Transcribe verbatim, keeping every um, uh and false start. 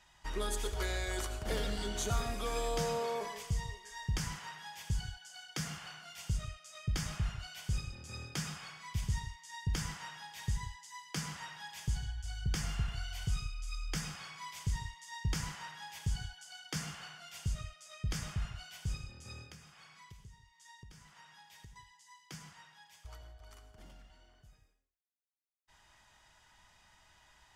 Plus the bears in the jungle.